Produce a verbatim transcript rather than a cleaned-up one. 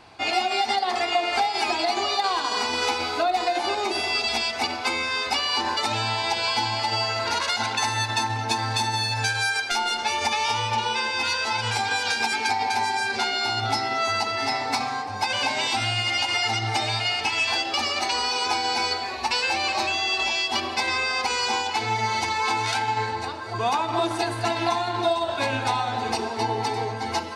Vamos a estar